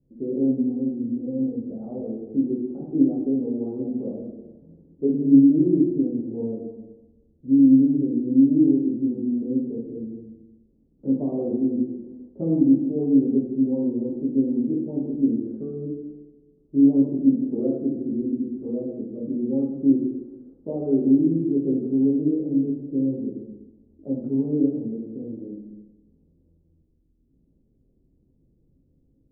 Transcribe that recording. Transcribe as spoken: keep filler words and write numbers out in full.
the almighty man of valor. He was hiding under the winepress. But you knew him, Lord. You knew him. You knew what you would make of him. And Father, we come before you this morning once again. We just want to be encouraged. We want to be corrected if we need to be corrected. But we want to, Father, leave with a greater understanding. A greater understanding